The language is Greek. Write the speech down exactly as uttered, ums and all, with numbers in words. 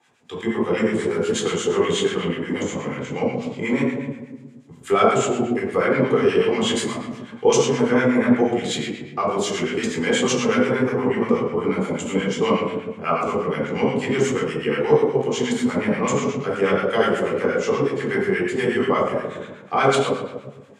το οποίο προκαλεί τη διαταραχή της χολυστερόλης των λιπιδίων στον οργανισμό, είναι βλάβες που επιβαρύνουν το καρδιακό μας σύστημα. Όσο πιο μεγάλη είναι η απόκληση από τις φυσιολογικές τιμές, όσο μεγαλύτερα είναι τα προβλήματα που μπορεί να εμφανιστούν στον ανθρώπινο οργανισμό, κυρίως στο καρδιακό, όπως είναι στη φανία νόσος, αδιακά εγκεφαλικά επεισόδια και περιφερειακή αγιοπάθεια.